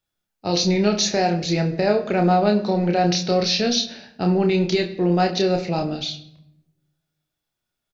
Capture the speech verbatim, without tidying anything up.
Els ninots ferms i en peu cremaven com grans torxes amb un inquiet plomatge de flames.